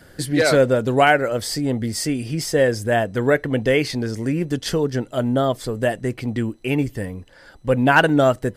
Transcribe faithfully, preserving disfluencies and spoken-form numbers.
Speaks yeah. to the, the writer of C N B C. He says that the recommendation is leave the children enough so that they can do anything, but not enough that